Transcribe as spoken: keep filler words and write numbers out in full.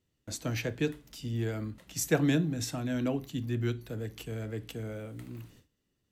C'est un chapitre qui, euh, qui se termine, mais c'en est un autre qui débute avec, euh, avec euh,